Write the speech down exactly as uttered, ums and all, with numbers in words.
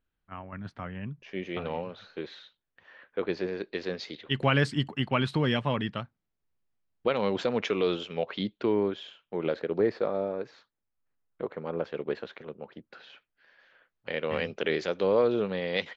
Ah, bueno, está bien, Sí, sí, está no, bien. es, es- creo que es, es- es sencillo. ¿Y cuál es, y, cu- y cuál es tu bebida favorita? Bueno, me gustan mucho los mojitos o las cervezas. Creo que más las cervezas que los mojitos. Pero Ok. entre esas dos me,